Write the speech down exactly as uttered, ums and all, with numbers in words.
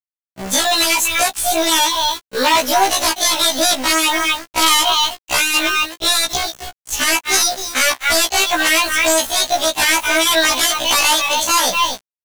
जो मस्तिष्क में मौजूद गतिविधि बांध पैर कान पीठ छाती आ पेटक मांसपेशी के विकास में मदद करैत छै।